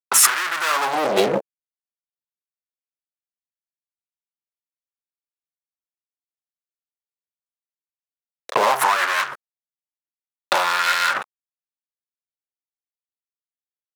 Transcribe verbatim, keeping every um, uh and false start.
Soruyu bir daha alabilir miyim? Tuhaf vay be. Ee,